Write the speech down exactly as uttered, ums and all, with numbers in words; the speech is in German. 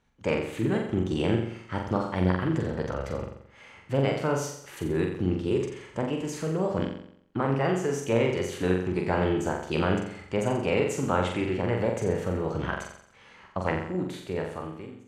Denn flöten gehen hat noch eine andere Bedeutung. Wenn etwas flöten geht, dann geht es verloren. Mein ganzes Geld ist flöten gegangen, sagt jemand, der sein Geld zum Beispiel durch eine Wette verloren hat. Auch ein Hut, der vom Wind